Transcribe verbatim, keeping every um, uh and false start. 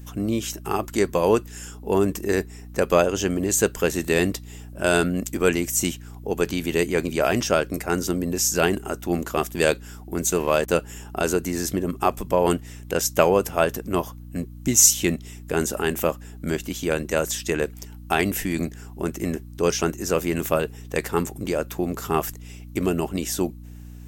nicht abgebaut und äh, der bayerische Ministerpräsident ähm, überlegt sich, ob er die wieder irgendwie einschalten kann, zumindest sein Atomkraftwerk und so weiter. Also dieses mit dem Abbauen, das dauert halt noch ein bisschen, ganz einfach, möchte ich hier an der Stelle einfügen. Und in Deutschland ist auf jeden Fall der Kampf um die Atomkraft immer noch nicht so